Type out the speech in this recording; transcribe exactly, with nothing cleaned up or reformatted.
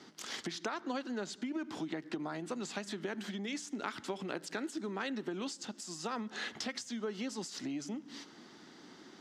Wir starten heute in das Bibelprojekt gemeinsam. Das heißt, wir werden für die nächsten acht Wochen als ganze Gemeinde, wer Lust hat, zusammen Texte über Jesus lesen.